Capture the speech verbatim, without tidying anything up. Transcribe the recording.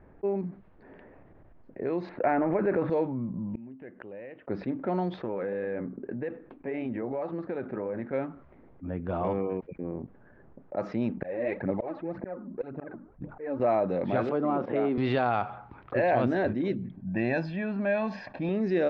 Eu, ah, não vou dizer que eu sou muito eclético, assim, porque eu não sou. É, depende, eu gosto de música eletrônica, Legal. eu- assim, techno, eu gosto de música eletrônica pesada, Já mas foi assim, numas pra. raves já. Curtiu É, umas né, raves. de, desde os meus quinze